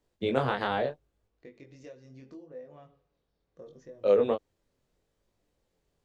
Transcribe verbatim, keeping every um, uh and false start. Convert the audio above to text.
Nhìn nó hài hài á. cái cái video trên YouTube đấy đúng không? Tôi cũng xem. Ờ đúng rồi.